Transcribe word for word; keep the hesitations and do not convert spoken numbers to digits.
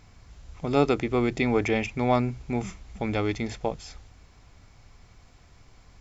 although the people waiting were drenched no one moved from their waiting spots